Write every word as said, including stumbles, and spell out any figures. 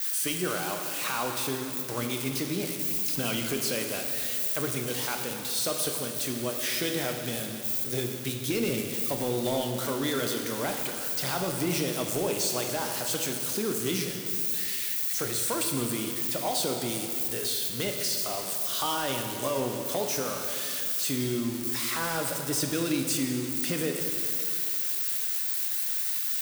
figure out how to bring it into being. Now, you could say that everything that happened subsequent to what should have been the beginning of a long career as a director, to have a vision, a voice like that, have such a clear vision, for his first movie to also be this mix of high and low culture, to have this ability to pivot